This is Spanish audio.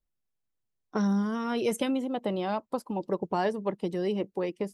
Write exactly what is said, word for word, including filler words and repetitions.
Ay, es que a mí sí me tenía pues como preocupada eso porque yo dije, puede que